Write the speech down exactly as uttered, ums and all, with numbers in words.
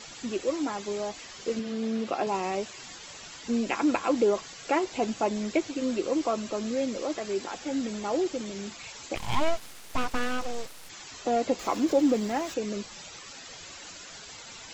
giữa mà vừa um, gọi là đảm bảo được các thành phần chất dinh dưỡng còn còn nguyên nữa. Tại vì bản thân mình nấu thì mình sẽ ta ta uh, thực phẩm của mình á thì mình